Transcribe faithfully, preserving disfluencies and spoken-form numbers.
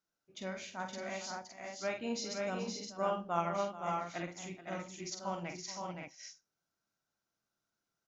Features such as braking system, roll bar, and electric disconnect.